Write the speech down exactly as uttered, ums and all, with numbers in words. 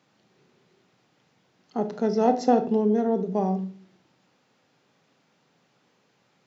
отказаться от номера два